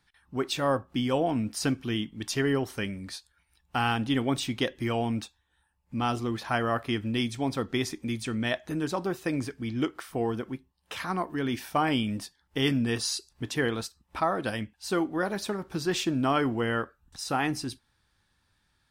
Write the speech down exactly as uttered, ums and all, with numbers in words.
which are beyond simply material things. And, you know, once you get beyond Maslow's hierarchy of needs, once our basic needs are met, then there's other things that we look for that we cannot really find in this materialist paradigm. So we're at a sort of position now where science is